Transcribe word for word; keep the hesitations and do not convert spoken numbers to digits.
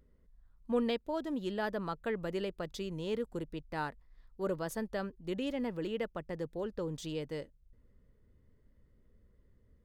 முன்னெப்போதும் இல்லாத மக்கள் பதிலைப் பற்றி நேரு குறிப்பிட்டார்: "ஒரு வசந்தம் திடீரென வெளியிடப்பட்டது போல் தோன்றியது."